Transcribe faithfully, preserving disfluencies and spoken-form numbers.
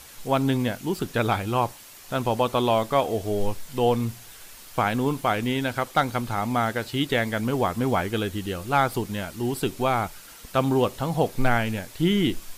วันหนึ่งเนี่ยรู้สึกจะหลายรอบท่านผบ.ตร.ก็โอ้โหโดนฝ่ายนู้นฝ่ายนี้นะครับตั้งคำถามมาก็ชี้แจงกันไม่หวาดไม่ไหวกันเลยทีเดียวล่าสุดเนี่ยรู้สึกว่าตำรวจทั้งหกนายเนี่ยที่